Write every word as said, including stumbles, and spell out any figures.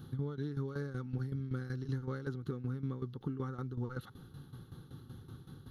هو ليه الهواية مهمة، ليه الهواية لازم تبقى مهمة ويبقى كل واحد عنده هواية في